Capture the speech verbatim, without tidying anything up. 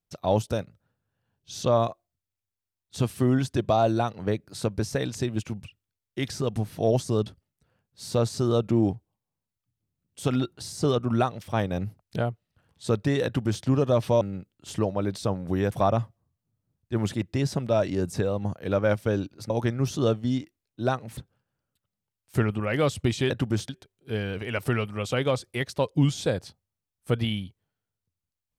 afstand, så, så føles det bare langt væk. Så basalt set, hvis du ikke sidder på forsædet, så sidder du så sidder du langt fra hinanden. Ja. Så det, at du beslutter dig for at slå mig lidt som weird fra dig, det er måske det, som der har irriteret mig. Eller i hvert fald, sådan, okay, nu sidder vi langt. Føler du dig ikke også specielt, at du beslut, øh, eller føler du dig så ikke også ekstra udsat? Fordi